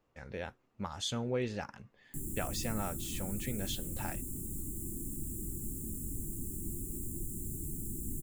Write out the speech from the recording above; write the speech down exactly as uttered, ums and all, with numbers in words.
演练，马身微然，表现了雄峻的神态。